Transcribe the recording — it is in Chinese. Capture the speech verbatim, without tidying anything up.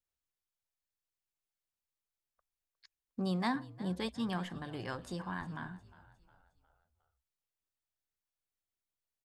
你呢？你最近有什么旅游计划吗？